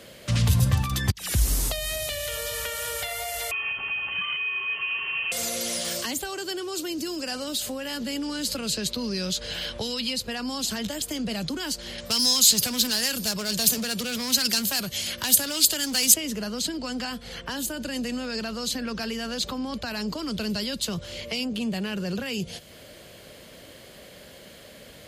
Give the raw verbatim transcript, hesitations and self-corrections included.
A esta hora tenemos veintiún grados fuera de nuestros estudios. Hoy esperamos altas temperaturas. Vamos, estamos en alerta por altas temperaturas. Vamos a alcanzar hasta los treinta y seis grados en Cuenca, hasta treinta y nueve grados en localidades como Tarancón o treinta y ocho en Quintanar del Rey.